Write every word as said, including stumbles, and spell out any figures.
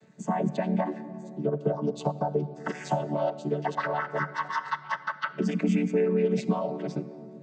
Size Jenga, you gotta put it on the top, Abby. That's how it works, you don't just go like that. Is it because you feel really small, is it?